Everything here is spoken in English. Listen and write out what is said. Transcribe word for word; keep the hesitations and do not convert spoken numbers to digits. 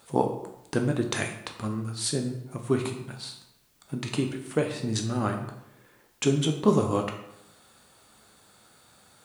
for to meditate upon the sin of wickedness and to keep it fresh in his mind, in terms of brotherhood.